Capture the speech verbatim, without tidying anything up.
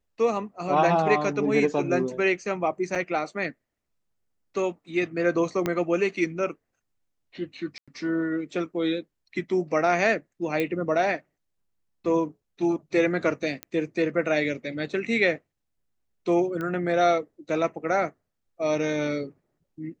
तो हम lunch break खत्म हुई, तो लंच ब्रेक से हम वापस आए क्लास में, तो ये मेरे दोस्त लोग मेरे को बोले कि इंदर चल कोई कि तू बड़ा है, तू हाइट में बड़ा है, तो तू तेरे में करते हैं, तेरे तेरे पे ट्राई करते हैं। मैं चल ठीक है। तो इन्होंने मेरा गला पकड़ा और